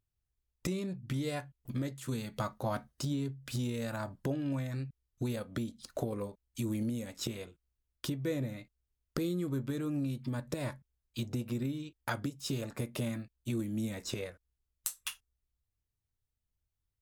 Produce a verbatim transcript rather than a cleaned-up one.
Tin byek me cwer pa kot tye pyera abongwen wi abic kulo i wi mia acel. Ki bene piny obedo ng'ic matek i digri abicel keken i wi mia acel.